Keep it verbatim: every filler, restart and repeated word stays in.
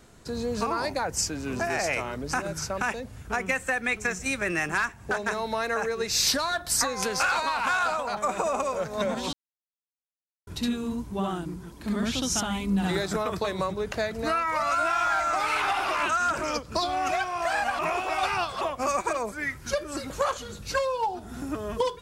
Scissors, and oh. I got scissors hey. this time. Isn't that something? I, I guess that makes us even then, huh? Well, no, mine are really sharp scissors. Oh, oh, oh. Two, one. Commercial sign now. You guys want to play Mumbly Peg now? No, no! Oh, oh, oh. Gypsy crushes Joel!